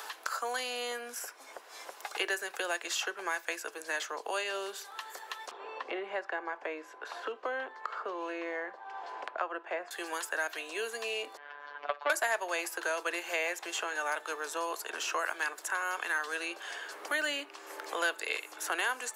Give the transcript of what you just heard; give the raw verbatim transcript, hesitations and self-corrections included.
cleanse. It doesn't feel like it's stripping my face of its natural oils. And it has got my face super clear over the past few months that I've been using it. Of course, I have a ways to go, but it has been showing a lot of good results in a short amount of time, and I really, really loved it. So now I'm just